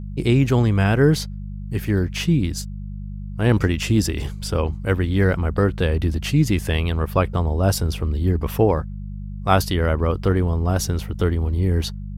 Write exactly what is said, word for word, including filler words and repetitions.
Age only matters if you're cheese. I am pretty cheesy, so every year at my birthday I do the cheesy thing and reflect on the lessons from the year before. Last year I wrote thirty-one lessons for thirty-one years.